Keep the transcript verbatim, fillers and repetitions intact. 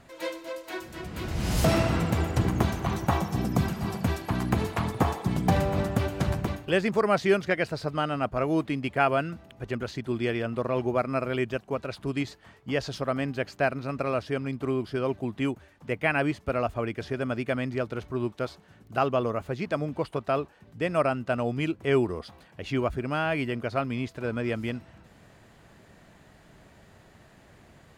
Les informacions que aquesta setmana han aparegut indicaven, per exemple, cito el diari d'Andorra, el govern ha realitzat quatre estudis i assessoraments externs en relació amb la introducció del cultiu de cànnabis per a la fabricació de medicaments i altres productes d'alt valor afegit, amb un cost total de noranta-nou mil euros. Així ho va afirmar Guillem Casal, ministre de Medi Ambient